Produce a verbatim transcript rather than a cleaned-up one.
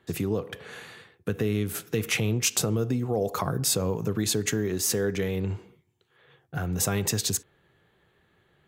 if you looked. But they've they've changed some of the role cards. So the researcher is Sarah Jane. Um, the scientist is